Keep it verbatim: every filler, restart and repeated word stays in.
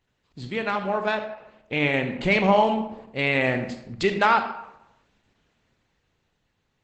He's a Vietnam War vet and came home and did not